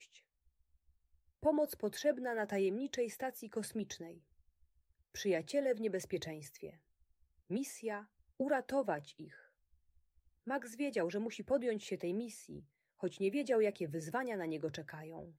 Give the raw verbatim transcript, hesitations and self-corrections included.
Pomoc potrzebna na tajemniczej stacji kosmicznej. Przyjaciele w niebezpieczeństwie. Misja uratować ich. Max wiedział, że musi podjąć się tej misji, choć nie wiedział, jakie wyzwania na niego czekają.